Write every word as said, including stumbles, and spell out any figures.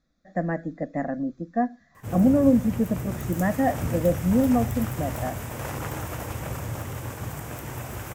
temàtica terra mítica amb una longitud aproximada de dos mil nou-cents metres.